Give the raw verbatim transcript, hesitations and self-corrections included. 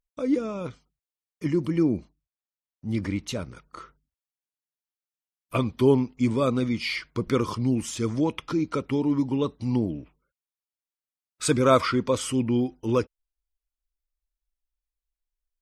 — А я люблю негритянок. Антон Иванович поперхнулся водкой, которую глотнул. Собиравшие посуду лакеи